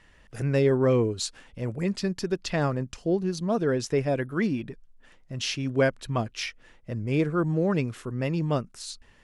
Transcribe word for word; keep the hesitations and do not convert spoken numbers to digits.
Then they arose and went into the town and told his mother as they had agreed. And she wept much, and made her mourning for many months.